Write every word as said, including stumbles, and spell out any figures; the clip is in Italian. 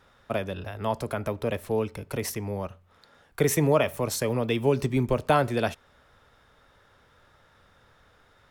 del noto cantautore folk Christy Moore. Christy Moore è forse uno dei volti più importanti della